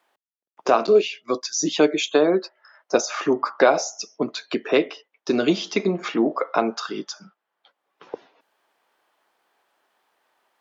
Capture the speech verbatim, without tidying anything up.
Dadurch wird sichergestellt, dass Fluggast und Gepäck den richtigen Flug antreten.